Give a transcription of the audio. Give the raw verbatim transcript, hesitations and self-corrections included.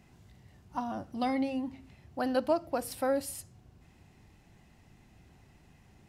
uh, learning. When the book was first